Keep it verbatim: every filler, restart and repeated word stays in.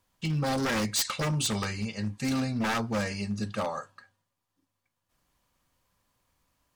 Stretching my legs clumsily and feeling my way in the dark.